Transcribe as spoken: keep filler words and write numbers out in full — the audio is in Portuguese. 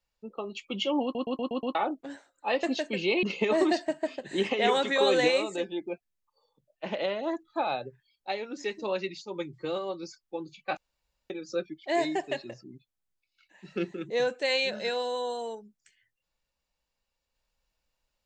brincando, tipo, de luta, sabe? Aí eu fico, tipo, gente, Deus. E aí é eu uma fico violência. Olhando, eu fico... É, cara. Aí eu não sei até onde eles estão brincando, quando fica... Eu só fico, eita, Jesus. Eu tenho... Eu...